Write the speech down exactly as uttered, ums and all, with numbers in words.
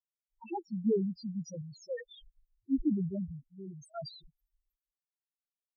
I had to do a little bit of research into the death of William Ashton.